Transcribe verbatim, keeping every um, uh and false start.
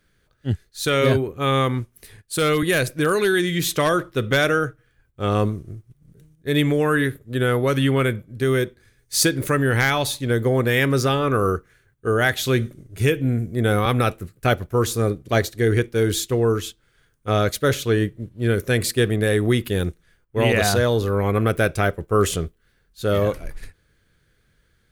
Mm. So, yeah. um, so yes, the earlier you start, the better. Um, anymore, you, you know, whether you want to do it sitting from your house, you know, going to Amazon or, or actually hitting, you know, I'm not the type of person that likes to go hit those stores, uh, especially, you know, Thanksgiving Day weekend where all yeah. the sales are on. I'm not that type of person. So, yeah.